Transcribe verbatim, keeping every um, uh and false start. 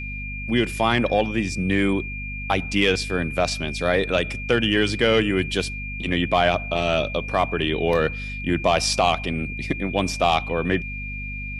we would find all of these new ideas for investments, right? Like thirty years ago, you would just, you know, you buy a, a property, or you would buy stock in, in one stock, or maybe